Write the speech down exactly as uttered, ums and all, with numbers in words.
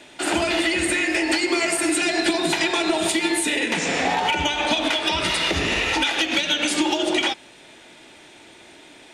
Und wir sind in niemals in seinem Kopf immer noch vierzehn.